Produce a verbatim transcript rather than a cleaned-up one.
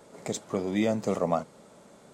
que es produïa entre els romans.